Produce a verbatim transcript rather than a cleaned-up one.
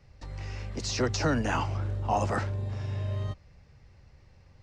It's your turn now, Oliver.